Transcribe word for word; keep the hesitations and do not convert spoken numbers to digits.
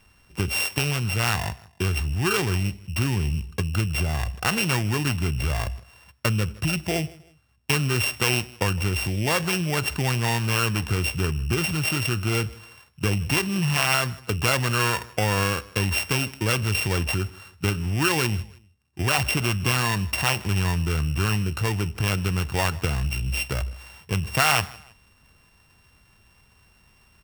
that stands out as really doing a good job. I mean a really good job. And the people in this state are just loving what's going on there because their businesses are good. They didn't have a governor or a state legislature that really ratcheted down tightly on them during the COVID pandemic lockdowns and stuff. In fact,